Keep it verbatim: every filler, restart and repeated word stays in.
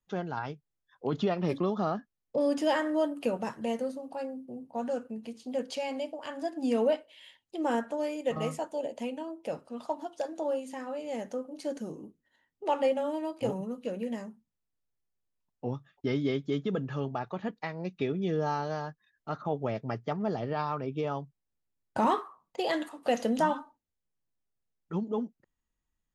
Friend lại. Ủa chưa ăn thiệt luôn hả? Ừ, chưa ăn luôn, kiểu bạn bè tôi xung quanh cũng có đợt cái đợt trend ấy cũng ăn rất nhiều ấy, nhưng mà tôi đợt đấy Ờ. sao tôi lại thấy nó kiểu nó không hấp dẫn tôi sao ấy, nên là tôi cũng chưa thử. Món đấy nó nó Ủa, kiểu nó kiểu như nào? ủa vậy vậy vậy chứ bình thường bà có thích ăn cái kiểu như à, à, à, kho quẹt mà chấm với lại rau này kia không? Có, thích ăn kho quẹt chấm Đó, rau. đúng đúng.